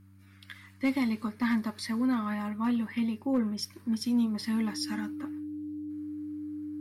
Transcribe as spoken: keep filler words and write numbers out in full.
Tegelikult tähendab see une ajal valju heli kuulmist, mis inimese üles äratab.